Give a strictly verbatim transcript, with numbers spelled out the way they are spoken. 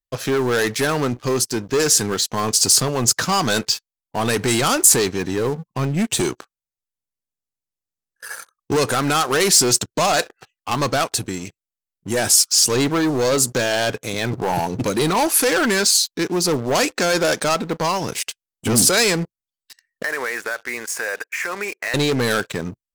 here where a gentleman posted this in response to someone's comment on a Beyonce video on YouTube. Look, I'm not racist, but I'm about to be. Yes, slavery was bad and wrong, but in all fairness, it was a white guy that got it abolished. Just mm. saying. Anyways, that being said, show me any American